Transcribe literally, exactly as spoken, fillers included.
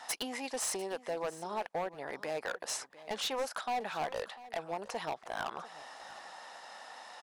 It's easy to see that they were not ordinary beggars, and she was kind-hearted and wanted to help them.